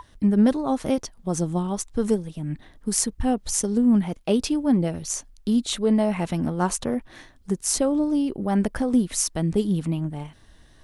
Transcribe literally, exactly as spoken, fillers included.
In the middle of it was a vast pavilion, whose superb saloon had eighty windows, each window having a lustre, lit solely when the Caliph spent the evening there.